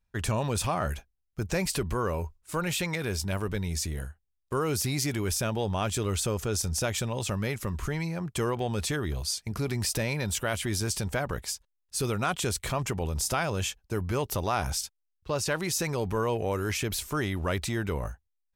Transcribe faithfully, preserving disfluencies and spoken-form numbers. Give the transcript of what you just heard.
Home was hard, but thanks to Burrow, furnishing it has never been easier. Burrow's easy-to-assemble modular sofas and sectionals are made from premium, durable materials, including stain and scratch-resistant fabrics. So they're not just comfortable and stylish, they're built to last. Plus, every single Burrow order ships free right to your door.